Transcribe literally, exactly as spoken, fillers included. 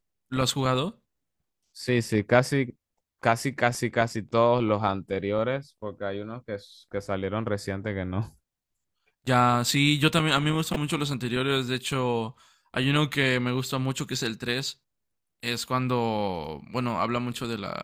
¿Lo has jugado? Sí, sí, casi, casi, casi, casi todos los anteriores, porque hay unos que, s- que salieron reciente que no. Ya, sí, yo también, a mí me gustan mucho los anteriores, de hecho, hay uno que me gusta mucho que es el tres. Es cuando, bueno, habla mucho de la